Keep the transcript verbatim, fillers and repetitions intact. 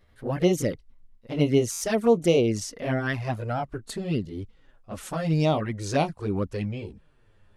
What is it? And it is several days ere I have an opportunity of finding out exactly what they mean.